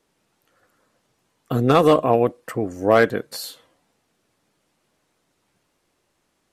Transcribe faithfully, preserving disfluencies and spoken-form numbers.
Another hour to write it.